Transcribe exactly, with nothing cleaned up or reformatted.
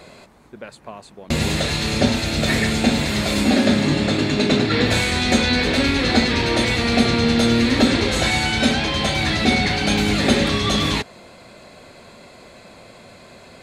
the best possible.